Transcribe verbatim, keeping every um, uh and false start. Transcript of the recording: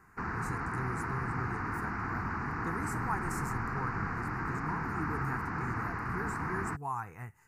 is that there was, there was really an effect of that. The reason why this is important is because normally you wouldn't have to do that. But here's, here's why. And